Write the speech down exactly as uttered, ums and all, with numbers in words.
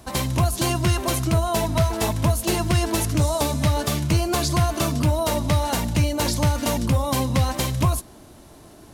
После выпускного, после выпускного ты нашла другого, ты нашла другого.